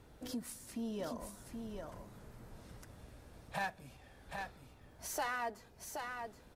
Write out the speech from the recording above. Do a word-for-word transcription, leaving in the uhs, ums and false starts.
Make you feel, feel happy, happy, sad, sad.